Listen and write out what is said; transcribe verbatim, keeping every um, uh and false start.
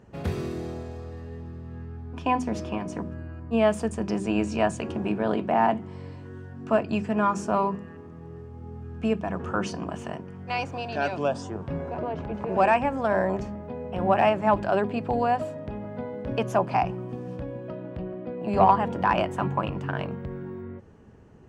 Cancer's cancer. Yes, it's a disease. Yes, it can be really bad, but you can also be a better person with it. Nice meeting you. God bless you. God bless you too. What I have learned and what I have helped other people with, it's okay. You all have to die at some point in time.